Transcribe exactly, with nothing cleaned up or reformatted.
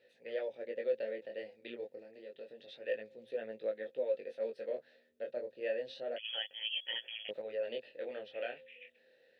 Gehiago jakiteko eta baita ere Bilboko langile autodefentsa sarearen funtzionamentua gertuagotik ezagutzeko bertako kidea den Sara daukagu jadanik. Egunon, Sara?